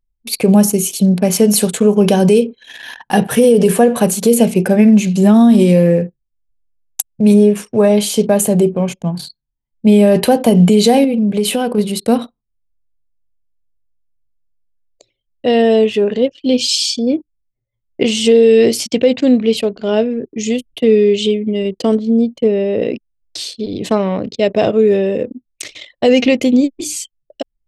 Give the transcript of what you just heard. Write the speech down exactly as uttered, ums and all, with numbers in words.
Puisque moi, c'est ce qui me passionne, surtout le regarder. Après, des fois, le pratiquer, ça fait quand même du bien et heu, mais f ouais, je sais pas, ça dépend, je pense. Mais heu, toi, tu as déjà eu une blessure à cause du sport? Heu, je réfléchis. Je c'était pas du tout une blessure grave, juste, heu, j'ai eu une tendinite, heu, qui enfin, qui est apparue, heu, avec le tennis.